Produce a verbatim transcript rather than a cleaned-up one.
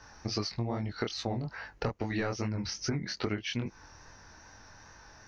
заснуванню Херсона та пов'язаним з цим історичним